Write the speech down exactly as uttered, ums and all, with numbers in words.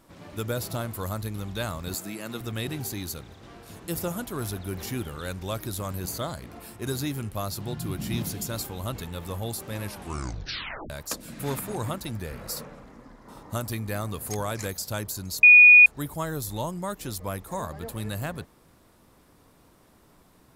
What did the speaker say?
The best time for hunting them down is the end of the mating season. If the hunter is a good shooter and luck is on his side, it is even possible to achieve successful hunting of the whole Spanish ibex for four hunting days. Hunting down the four ibex types in Spain requires long marches by car between the habitats.